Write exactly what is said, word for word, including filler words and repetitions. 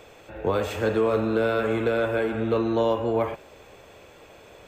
وأشهد أن لا إله إلا الله وحده